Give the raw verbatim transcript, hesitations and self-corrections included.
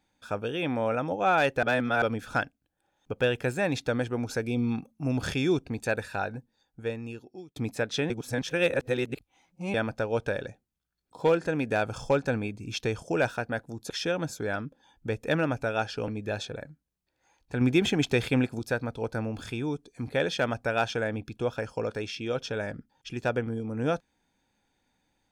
לחברים או למורה את הבאים במבחן. בפרק הזה נשתמש במושגים מומחיות מצד אחד, ונראות מצד שני, המטרות האלה. כל תלמידה וכל תלמיד ישתייכו לאחת מהקבוצה הקשר מסוים, בהתאם למטרה או מידה שלהם. תלמידים שמשתייכים לקבוצת מטרות המומחיות, הם כאלה שהמטרה שלהם היא פיתוח היכולות האישיות שלהם, שליטה במיומנויות,